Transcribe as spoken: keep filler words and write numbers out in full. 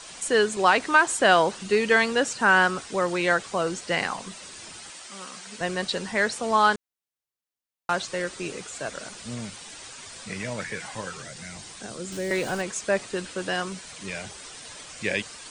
businesses like myself do during this time where we are closed down? They mentioned hair salon, massage therapy, et cetera. Mm. Yeah, y'all are hit hard right now. That was very unexpected for them. Yeah. Yeah.